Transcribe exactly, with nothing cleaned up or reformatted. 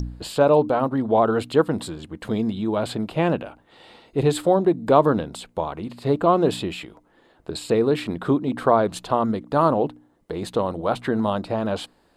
settle boundary waters differences between the U S and Canada. It has formed a governance body to take on this issue. The Salish and Kootenai Tribes' Tom McDonald, based on western Montana's